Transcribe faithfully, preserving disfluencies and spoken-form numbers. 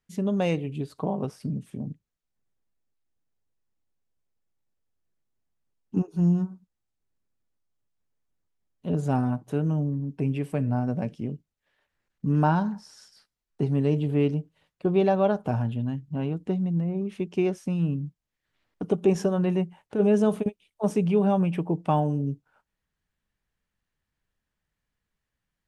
ensino médio de escola, assim, o filme. Uhum, exato, eu não entendi foi nada daquilo. Mas terminei de ver ele, que eu vi ele agora à tarde, né? Aí eu terminei e fiquei assim, eu tô pensando nele, pelo menos é um filme que conseguiu realmente ocupar um.